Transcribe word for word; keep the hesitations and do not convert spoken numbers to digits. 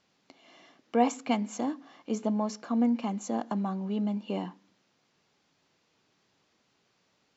Breast cancer is the most common cancer among women here.